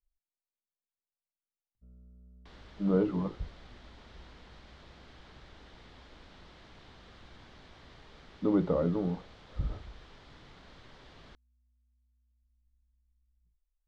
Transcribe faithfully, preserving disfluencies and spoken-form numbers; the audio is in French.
Ouais, je vois. Non, mais t'as raison, hein.